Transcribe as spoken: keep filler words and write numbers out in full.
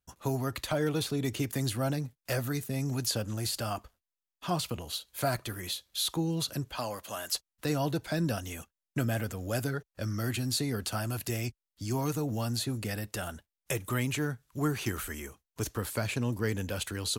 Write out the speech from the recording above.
who work tirelessly to keep things running, everything would suddenly stop. Hospitals, factories, schools, and power plants, they all depend on you. No matter the weather, emergency, or time of day, you're the ones who get it done. At Grainger, we're here for you with professional-grade industrial support.